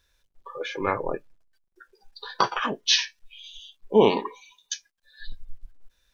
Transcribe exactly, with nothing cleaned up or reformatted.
push them out like, ouch. Mm.